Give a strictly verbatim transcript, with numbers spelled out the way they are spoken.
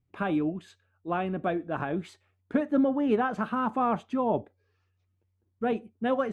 piles lying about the house. Put them away. That's a half-arsed job. Right, now let's